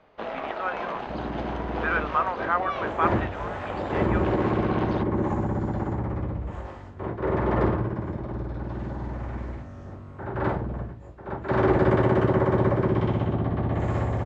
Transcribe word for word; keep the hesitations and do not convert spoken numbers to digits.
pidiendo a Dios, pero el hermano Howard fue parte de un ministerio.